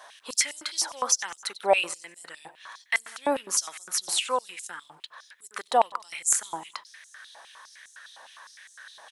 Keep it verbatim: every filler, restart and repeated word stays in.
He turned his horse out to graze in a meadow, and threw himself on some straw he found, with the dog by his side.